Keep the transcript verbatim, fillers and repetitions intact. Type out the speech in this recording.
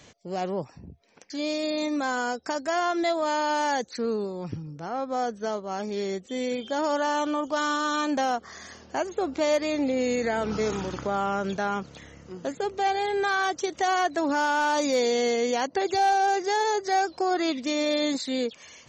baro Shima Kagame wacu babaza abahezi gahorana u Rwanda asuperi nirambe mu Rwanda asuperi nta kitaduhaye yatugejeje kuri byinshi